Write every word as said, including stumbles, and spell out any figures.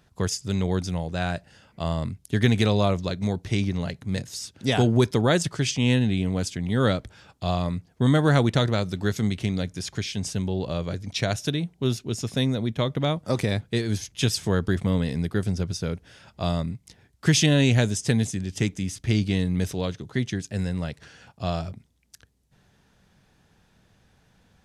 of course, the Nords and all that, um, you're going to get a lot of like more pagan-like myths. Yeah. But with the rise of Christianity in Western Europe, um, remember how we talked about the griffin became like this Christian symbol of, I think, chastity was was the thing that we talked about. Okay. It was just for a brief moment in the Griffins episode. Um, Christianity had this tendency to take these pagan mythological creatures and then like uh,